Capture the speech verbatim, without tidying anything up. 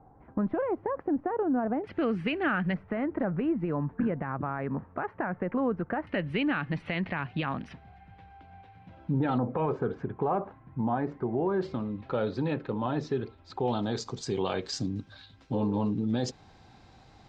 Un šoreiz sāksim sarunu ar Ventspils zinātnes centra vīziju un piedāvājumu. Pastāstiet lūdzu, kas tad zinātnes centrā jauns? Jā, nu pavasaris ir klāt, maijs tuvojas, un kā jūs ziniet, ka maijs ir skolēnu ekskursija laiks, un, un, un mēs